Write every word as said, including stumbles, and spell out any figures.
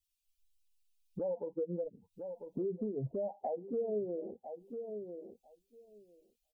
Bueno, porque, bueno, porque sí, o sea, hay que, hay que, hay que